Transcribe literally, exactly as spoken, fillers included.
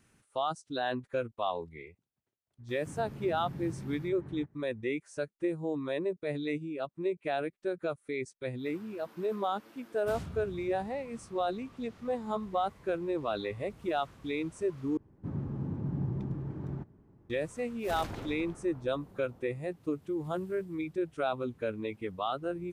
Fast land कर पाओगे। जैसा कि आप इस वीडियो क्लिप में देख सकते हो, मैंने पहले ही अपने कैरेक्टर का फेस पहले ही अपने मार्क की तरफ कर लिया है। इस वाली क्लिप में हम बात करने वाले हैं कि आप प्लेन से दूर जैसे ही आप प्लेन से जंप करते हैं तो दो सौ मीटर ट्रैवल करने के बाद ही